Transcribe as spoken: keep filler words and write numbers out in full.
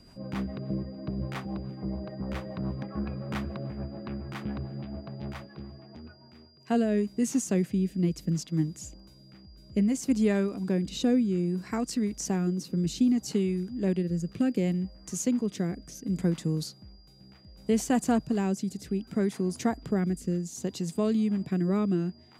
Hello, this is Sophie from Native Instruments. In this video, I'm going to show you how to route sounds from Maschine two loaded as a plugin to single tracks in Pro Tools. This setup allows you to tweak Pro Tools track parameters such as volume and panorama